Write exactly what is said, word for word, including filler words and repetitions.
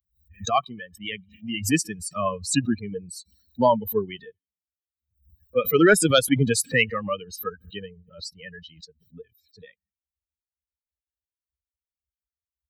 document the the existence of superhumans long before we did. But for the rest of us, we can just thank our mothers for giving us the energy to live today.